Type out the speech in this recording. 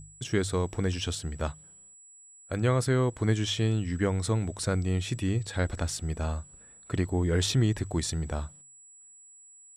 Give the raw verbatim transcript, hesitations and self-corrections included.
주에서 보내주셨습니다. 안녕하세요. 보내주신 유병성 목사님 씨디 잘 받았습니다. 그리고 열심히 듣고 있습니다.